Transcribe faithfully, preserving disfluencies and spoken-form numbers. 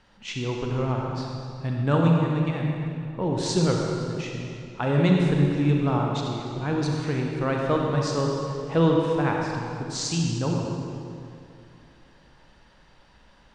She opened her eyes, and knowing him again, "Oh, sir," said she, "I am infinitely obliged to you, but I was afraid, for I felt myself held fast and could see no one."